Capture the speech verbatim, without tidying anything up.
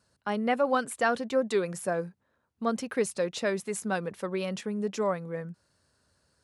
I never once doubted your doing so. Monte Cristo chose this moment for re-entering the drawing-room.